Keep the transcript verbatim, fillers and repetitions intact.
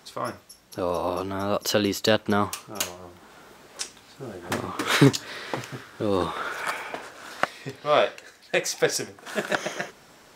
It's fine. Oh no, that telly's dead now. Oh, sorry, oh. Oh. Right, next specimen.